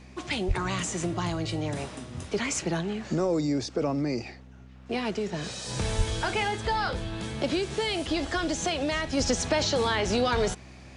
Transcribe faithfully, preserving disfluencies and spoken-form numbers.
We're paying our asses in bioengineering. Did I spit on you? No, you spit on me. Yeah, I do that. Okay, let's go. If you think you've come to Saint Matthew's to specialize, you are mistaken.